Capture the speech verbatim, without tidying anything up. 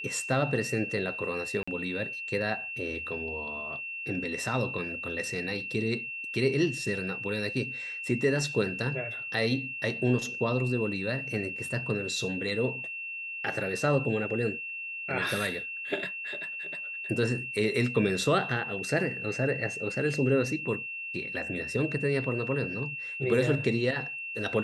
estaba presente en la coronación Bolívar y queda eh, como embelesado con, con la escena y quiere, quiere él ser Napoleón de aquí. Si te das cuenta, Claro. hay, hay unos cuadros de Bolívar en el que está con el sombrero atravesado como Napoleón en el Ah, caballo. Entonces, él, él comenzó a, a usar, a usar, a usar el sombrero así porque la admiración que tenía por Napoleón, ¿no? Y por eso él mira. quería, Napoleón